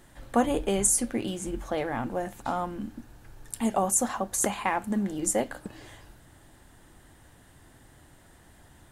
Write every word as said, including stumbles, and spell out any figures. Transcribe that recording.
but it is super easy to play around with. Um, it also helps to have the music